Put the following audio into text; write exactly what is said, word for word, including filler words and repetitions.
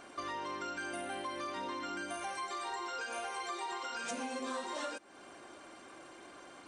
Dream of